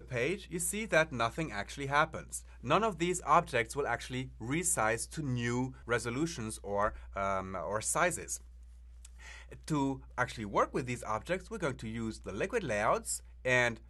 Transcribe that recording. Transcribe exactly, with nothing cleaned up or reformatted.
page, you see that nothing actually happens. None of these objects will actually resize to new resolutions or, um, or sizes. To actually work with these objects, we're going to use the liquid layouts and